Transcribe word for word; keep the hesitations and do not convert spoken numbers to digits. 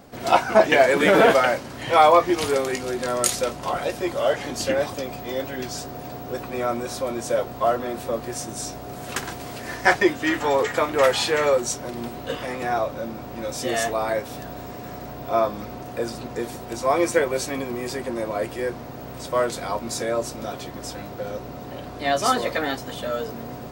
Yeah, illegally buy it. No, I want people to illegally download stuff. I think our concern, I think Andrew's with me on this one, is that our main focus is having people come to our shows and hang out and, you know, see yeah. us live. Um, as if as long as they're listening to the music and they like it, as far as album sales, I'm not too concerned about. Yeah, as long as you're coming out to the shows and